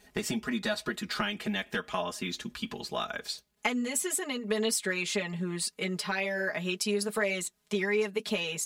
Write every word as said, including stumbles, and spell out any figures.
They seem pretty desperate to try and connect their policies to people's lives. And this is an administration whose entire, I hate to use the phrase, theory of the case